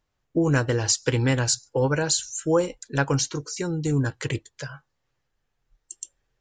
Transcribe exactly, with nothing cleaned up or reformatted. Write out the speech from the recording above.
Una de las primeras obras fue la construcción de una cripta.